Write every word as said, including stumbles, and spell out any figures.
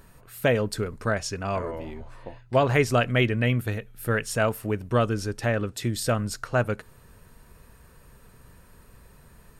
failed to impress in our oh, review. Fuck. While Hazelight made a name for for itself with Brothers: A Tale of Two Sons' clever